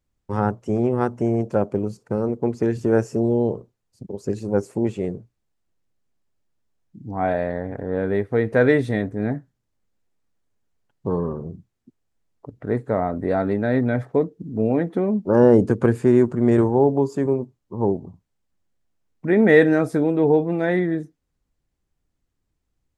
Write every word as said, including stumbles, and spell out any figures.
O ratinho, o ratinho entrar pelos canos como se eles estivessem no- como se eles estivessem fugindo. É, ele foi inteligente, né? Hum. Complicado. E ali nós, nós ficou muito. É, então eu preferi o primeiro roubo ou o segundo roubo? Primeiro, né? O segundo roubo, nós